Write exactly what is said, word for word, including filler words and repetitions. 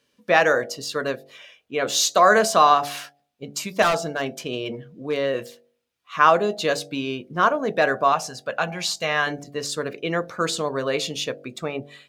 better to sort of, you know, start us off in two thousand nineteen with how to just be not only better bosses, but understand this sort of interpersonal relationship between